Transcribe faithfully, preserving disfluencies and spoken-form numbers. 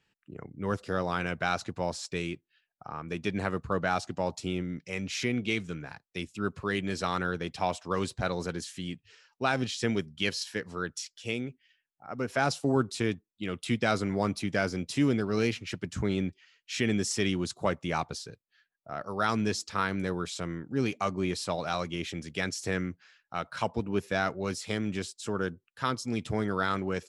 you know, North Carolina basketball state. Um, they didn't have a pro basketball team, and Shin gave them that. They threw a parade in his honor. They tossed rose petals at his feet, lavished him with gifts fit for a king. Uh, but fast forward to, you know, two thousand one, two thousand two, and the relationship between Shin and the city was quite the opposite. Uh, around this time, there were some really ugly assault allegations against him. Uh, coupled with that was him just sort of constantly toying around with